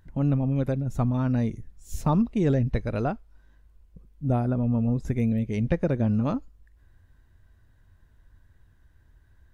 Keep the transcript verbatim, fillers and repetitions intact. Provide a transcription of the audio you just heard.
ඔන්න මම මෙතන සමානයි sum කියලා එන්ටර් කරලා දාලා මම mouse එකෙන් මේක එන්ටර් කරගන්නවා.